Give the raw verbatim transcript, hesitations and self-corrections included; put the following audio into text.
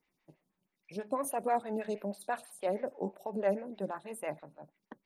Je pense avoir une réponse partielle au problème de la réserve.